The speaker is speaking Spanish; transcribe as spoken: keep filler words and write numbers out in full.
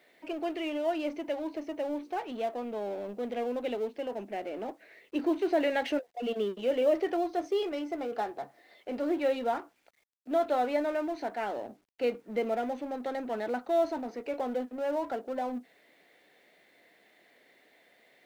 que encuentro yo digo, oye, este te gusta, este te gusta, y ya cuando encuentre alguno que le guste lo compraré, ¿no? Y justo salió en Action Lamborghini, y yo le digo, ¿este te gusta así? Y me dice, me encanta. Entonces yo iba, no, todavía no lo hemos sacado, que demoramos un montón en poner las cosas, no sé qué, cuando es nuevo calcula un